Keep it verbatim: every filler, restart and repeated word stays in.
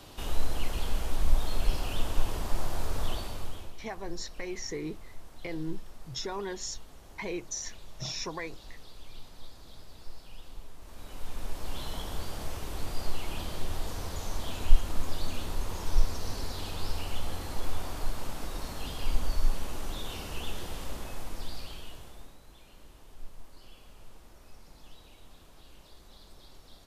Kevin Spacey in Jonas Pate's Shrink.